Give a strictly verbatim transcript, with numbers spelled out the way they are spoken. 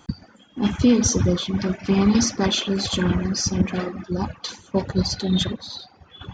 A Fields edition, the Vienna Specialist Journal Central Blatt focused on Jews.